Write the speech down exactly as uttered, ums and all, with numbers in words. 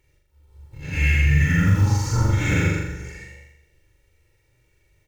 You forget.